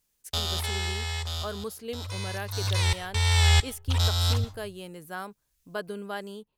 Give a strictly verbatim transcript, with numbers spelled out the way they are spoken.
کی وصولی اور مسلم امراء کے درمیان اس کی تقسیم کا یہ نظام بدعنوانی